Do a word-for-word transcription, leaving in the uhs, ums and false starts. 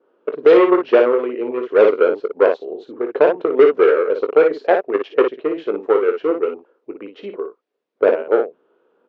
but they were generally English residents at Brussels who had come to live there as a place at which education for their children would be cheaper than at home.